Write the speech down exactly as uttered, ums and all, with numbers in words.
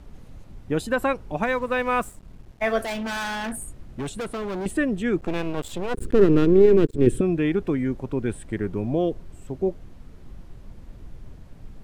吉田さん、おはようございます。おはようございます。吉田さんはにせんじゅうきゅうねんのしがつから浪江町に住んでいるということですけれども、そこ